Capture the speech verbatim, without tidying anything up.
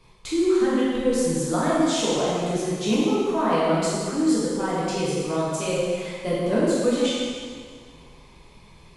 Two hundred persons lined the shore, and it was the general cry amongst the crews of the privateers at Grant's Head that those British